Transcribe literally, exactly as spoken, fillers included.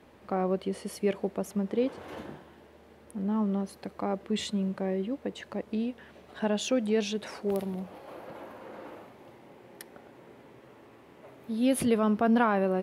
Такая вот, если сверху посмотреть, она у нас такая пышненькая юбочка и хорошо держит форму. Если вам понравилось